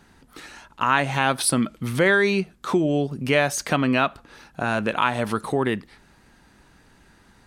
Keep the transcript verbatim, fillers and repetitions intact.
I have some very cool guests coming up uh, that I have recorded.